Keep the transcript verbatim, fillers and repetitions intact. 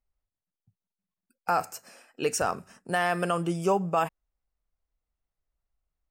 Att liksom, nej men om du jobbar